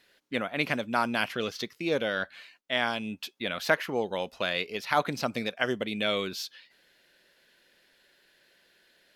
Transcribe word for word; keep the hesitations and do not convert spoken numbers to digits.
you know, any kind of non-naturalistic theater and, you know, sexual role play is how can something that everybody knows